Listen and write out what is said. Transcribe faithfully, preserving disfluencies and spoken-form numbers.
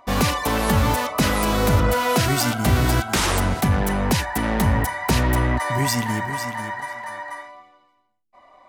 Musilibre. Musilibre.